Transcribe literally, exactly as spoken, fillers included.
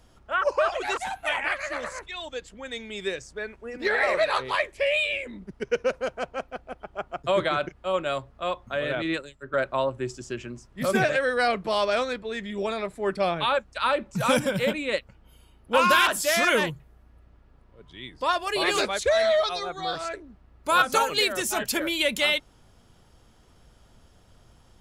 Oh, this is my actual skill that's winning me this, man. You're even on my team! Oh, God. Oh, no. Oh, I what immediately happened? regret all of these decisions. You okay. said every round, Bob. I only believe you one out of four times. I, I, I'm an idiot. Well, ah, that's true. It. Oh, jeez. Bob, what are you doing? There's a chair on the run! Bob, don't leave this up to me again!